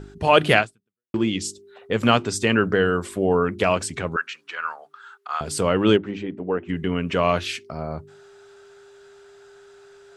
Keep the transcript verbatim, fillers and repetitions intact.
podcast at the least, if not the standard bearer for Galaxy coverage in general. Uh, so I really appreciate the work you're doing, Josh. Uh,